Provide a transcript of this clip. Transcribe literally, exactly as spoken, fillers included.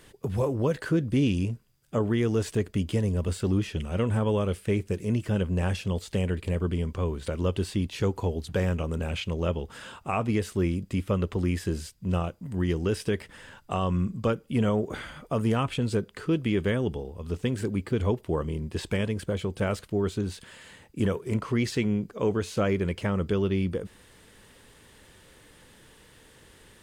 What what could be a realistic beginning of a solution? I don't have a lot of faith that any kind of national standard can ever be imposed. I'd love to see chokeholds banned on the national level. Obviously, defund the police is not realistic. Um, but, you know, of the options that could be available, of the things that we could hope for, I mean, disbanding special task forces, you know, increasing oversight and accountability.